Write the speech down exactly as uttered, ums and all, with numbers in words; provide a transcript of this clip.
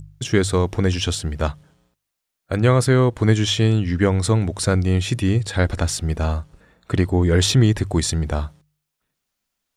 주에서 보내주셨습니다. 안녕하세요. 보내주신 유병성 목사님 씨디 잘 받았습니다. 그리고 열심히 듣고 있습니다.